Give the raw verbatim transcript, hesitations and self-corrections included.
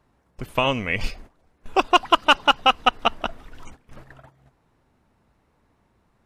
They found me.